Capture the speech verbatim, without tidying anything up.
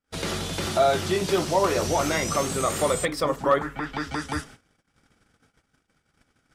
Uh, Ginger Warrior, what a name, comes in that follow. Thank you so much, bro.